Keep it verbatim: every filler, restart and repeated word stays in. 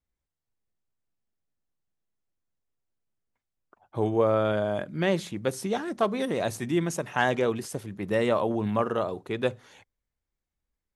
هو ماشي، بس يعني طبيعي، اصل دي مثلا حاجة ولسه في البداية واول مرة او كده.